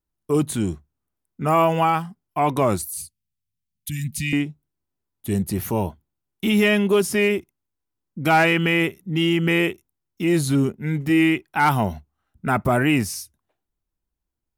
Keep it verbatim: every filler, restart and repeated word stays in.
otu n'ọnwa Ọgọst twenty twenty-four. Ihe ngosi ga-eme n'ime izu ndị ahụ na Paris